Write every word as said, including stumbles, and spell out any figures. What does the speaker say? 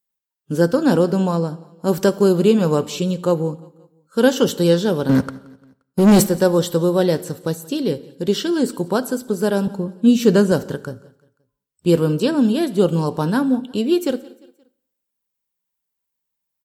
Зато народу мало, а в такое время вообще никого. Хорошо, что я жаворонок. Вместо того, чтобы валяться в постели, решила искупаться с позаранку, еще до завтрака. Первым делом я сдернула панаму, и ветер